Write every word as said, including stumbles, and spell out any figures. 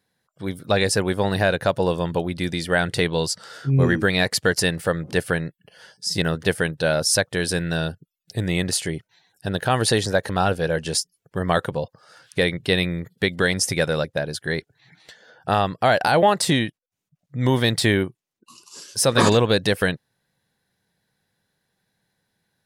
we've, like I said, we've only had a couple of them, but we do these roundtables mm. where we bring experts in from different, you know, different uh, sectors in the in the industry, and the conversations that come out of it are just remarkable. Getting getting big brains together like that is great. Um, all right, I want to move into something a little bit different.